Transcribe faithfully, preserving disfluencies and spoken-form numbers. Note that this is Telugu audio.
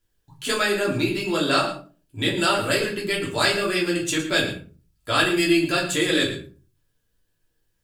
ముఖ్యమైన మీటింగ్ వల్ల నిన్న రైలు టికెట్ వాయిదా వేయమని చెప్పాను, కానీ మీరు ఇంకా చేయలేదు.